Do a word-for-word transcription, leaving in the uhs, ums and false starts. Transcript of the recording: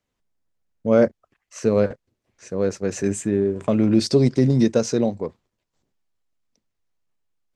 Ouais, c'est vrai. C'est vrai, c'est vrai. C'est, c'est... Enfin, le, le storytelling est assez lent, quoi.